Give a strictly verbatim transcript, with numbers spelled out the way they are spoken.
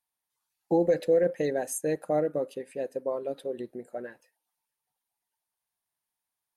او به طور پیوسته کار با کیفیت بالا تولید میکند.